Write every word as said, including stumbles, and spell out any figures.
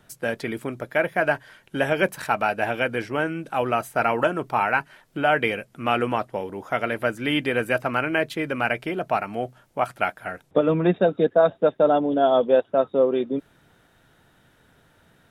د ټلیفون په کرښه ده له هغه څخه به د هغه د ژوند او لاسته راوړنو په اړه لا ډیر معلومات واورو. ښاغلی فضلي ډیره زیاته مننه چې د مرکې لپاره مو وخت راکړ. په لومړي سر کې تاسو ته سلامونه او بیا ستاسو اوریدونکو